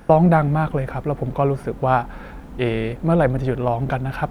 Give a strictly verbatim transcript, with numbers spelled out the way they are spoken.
ร้องดังมากเลยครับแล้วผมก็รู้สึกว่าเอเมื่อไหร่มันจะหยุดร้องกันนะครับ